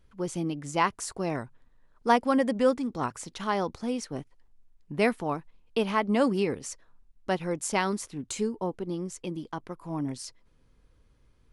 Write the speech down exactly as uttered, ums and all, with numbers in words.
was an exact square, like one of the building blocks a child plays with. Therefore, it had no ears, but heard sounds through two openings in the upper corners.